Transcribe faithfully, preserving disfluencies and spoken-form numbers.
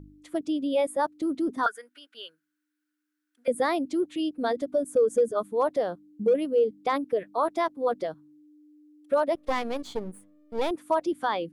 for T D S up to two thousand p p m. Designed to treat multiple sources of water, borewell, tanker or tap water. Product dimensions: length forty-five,